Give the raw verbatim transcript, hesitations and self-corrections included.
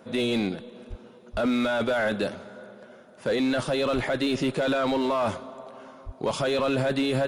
الدين. أما بعد، فإن خير الحديث كلام الله، وخير الهدي